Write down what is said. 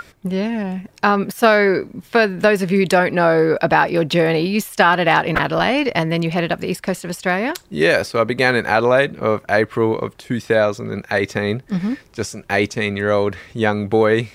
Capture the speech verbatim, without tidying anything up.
Yeah. Um, so for those of you who don't know about your journey, you started out in Adelaide and then you headed up the east coast of Australia? Yeah. So I began in Adelaide of April of two thousand eighteen, mm-hmm. just an eighteen-year-old young boy